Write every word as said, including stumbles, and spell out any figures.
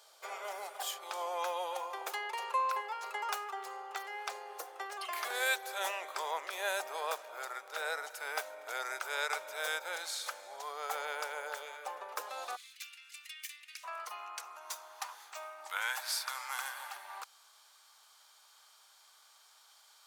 Tengo miedo a perderte, perderte después. Bésame.